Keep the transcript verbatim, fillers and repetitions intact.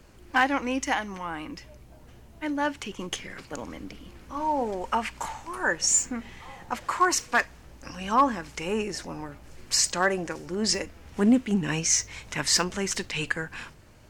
I don't need to unwind. I love taking care of little Mindy. Oh, of course. Of course, but we all have days when we're starting to lose it. Wouldn't it be nice to have someplace to take her